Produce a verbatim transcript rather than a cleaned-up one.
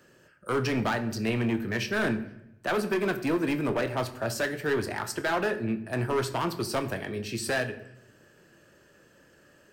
urging Biden to name a new commissioner, and that was a big enough deal that even the White House press secretary was asked about it, and, and her response was something. I mean, she said,